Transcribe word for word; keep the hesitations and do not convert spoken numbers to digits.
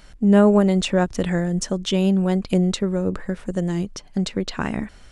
No one interrupted her until Jane went in to robe her for the night and to retire.